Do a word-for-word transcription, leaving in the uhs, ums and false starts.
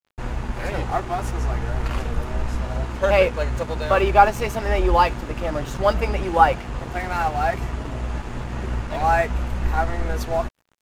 Hey, our bus was like right there. Perfect, hey, like a couple down. Buddy, you gotta say something that you like to the camera. Just one thing that you like. One thing that I like? I like having this walk.